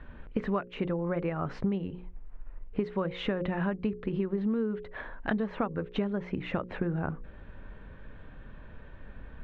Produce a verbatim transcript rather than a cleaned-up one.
It's what she'd already asked me. His voice showed her how deeply he was moved, and a throb of jealousy shot through her.